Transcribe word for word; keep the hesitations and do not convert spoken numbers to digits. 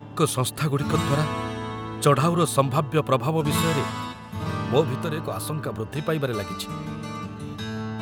ସଂସ୍ଥାଗୁଡ଼ିକ ଦ୍ୱାରା ଚଢ଼ାଉର ସମ୍ଭାବ୍ୟ ପ୍ରଭାବ ବିଷୟରେ ମୋ ଭିତରେ ଏକ ଆଶଙ୍କା ବୃଦ୍ଧି ପାଇବାରେ ଲାଗିଛି।